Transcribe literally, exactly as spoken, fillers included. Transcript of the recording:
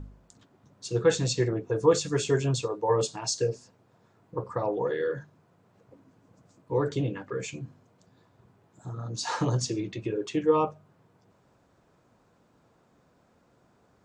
So the question is here, do we play Voice of Resurgence or Boros Mastiff or Crow Warrior or Keening Apparition? Um, so let's see, we get to go two drop.